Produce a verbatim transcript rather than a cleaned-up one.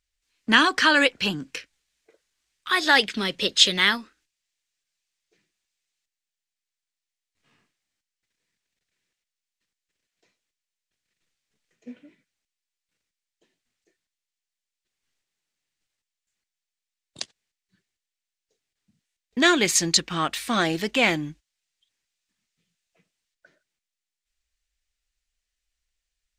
Now colour it pink. I like my picture now. Now listen to part five again.